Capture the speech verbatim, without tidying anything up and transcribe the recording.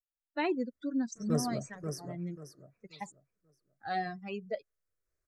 فعادي دكتور نفسي ان هو مظبوط يساعدك على مظبوط ان مظبوط تتحسن. مظبوط مظبوط. آه هيبدأ